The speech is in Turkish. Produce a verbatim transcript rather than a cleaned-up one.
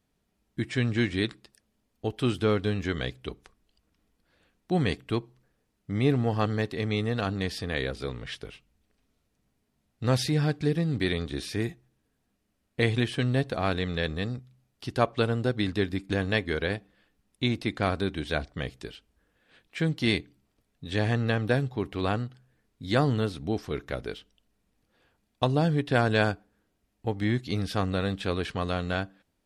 Üçüncü cilt otuz dördüncü mektup. Bu mektup Mir Muhammed Emin'in annesine yazılmıştır. Nasihatlerin birincisi, ehli sünnet âlimlerinin kitaplarında bildirdiklerine göre itikadı düzeltmektir. Çünkü cehennemden kurtulan yalnız bu fırkadır. Allahü Teala o büyük insanların çalışmalarına